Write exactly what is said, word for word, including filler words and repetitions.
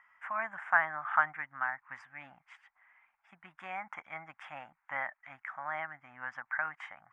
Before the final hundred mark was reached, he began to indicate that a calamity was approaching.